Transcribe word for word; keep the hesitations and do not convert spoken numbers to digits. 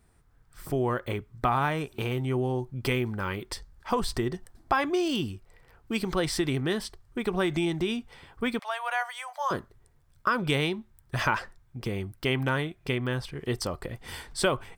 for a biannual game night hosted by me. We can play City of Mist. We can play D and D. We can play whatever you want. I'm game. Ha, game. Game night. Game master. It's okay. So